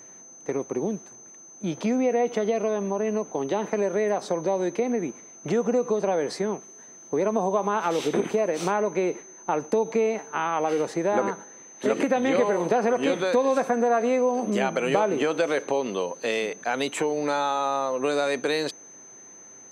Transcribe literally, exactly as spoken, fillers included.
Te lo pregunto. ¿Y qué hubiera hecho ayer Robert Moreno con Yángel Herrera, Soldado y Kennedy? Yo creo que otra versión. Hubiéramos jugado más a lo que tú quieres, más a lo que, al toque, a la velocidad. Lo que, lo es que, que también yo, hay que preguntárselo, es que te, todo defender a Diego. Ya, pero vale. yo, yo te respondo. Eh, han hecho una rueda de prensa